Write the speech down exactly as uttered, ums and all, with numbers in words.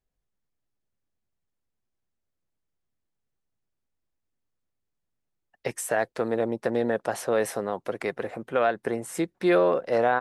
Exacto, mira, a mí también me pasó eso, ¿no? Porque, por ejemplo, al principio era